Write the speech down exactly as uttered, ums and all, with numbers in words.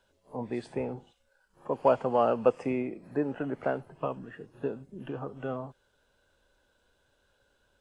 on these themes for quite a while, but he didn't really plan to publish it. Do, do, do,